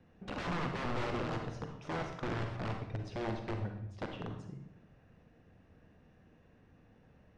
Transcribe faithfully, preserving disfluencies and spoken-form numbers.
The campaign voted opposite to ask clarify the concerns from her constituency.